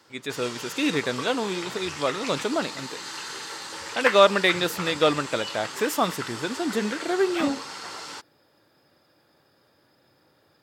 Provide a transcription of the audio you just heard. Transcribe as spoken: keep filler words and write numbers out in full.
ఇచ్చే సర్వీసెస్కి రిటర్న్గా నువ్వు ఇవ్వాలి కొంచెం మనీ అంతే. అంటే గవర్నమెంట్ ఏం చేస్తుంది, government collect taxes on citizens and generate revenue.